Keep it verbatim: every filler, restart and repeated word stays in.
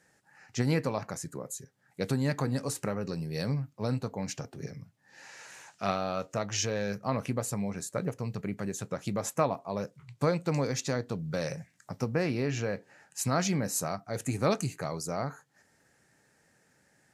Čiže nie je to ľahká situácia. Ja to nejako neospravedlňujem, len to konštatujem. Uh, takže áno, chyba sa môže stať a v tomto prípade sa tá chyba stala. Ale poviem k tomu ešte aj to B. A to B je, že snažíme sa aj v tých veľkých kauzách